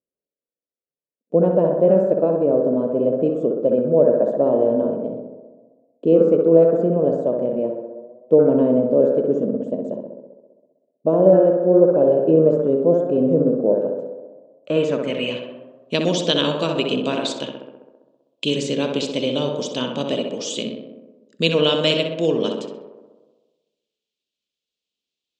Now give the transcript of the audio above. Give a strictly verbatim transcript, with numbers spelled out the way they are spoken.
Punapään perässä kahviautomaatille tipsutteli muodokas vaalea nainen. Kirsi, tuleeko sinulle sokeria? Tumma nainen toisti kysymyksensä. Vaalealle pullukalle ilmestyi poskiin hymykuopat. Ei sokeria. Ja mustana on kahvikin parasta. Kirsi rapisteli laukustaan paperipussin. Minulla on meille pullat.